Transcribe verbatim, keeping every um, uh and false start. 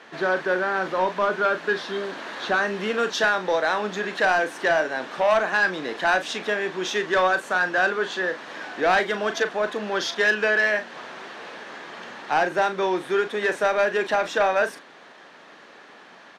جددن از آب باید رد بشیم چندین و چند بار. همونجوری که عرض کردم کار همینه. کفشی که میپوشید یا باید صندل باشه یا اگه مچ پاتون مشکل داره عرضم به حضورتون یه سبد یا کفش عوض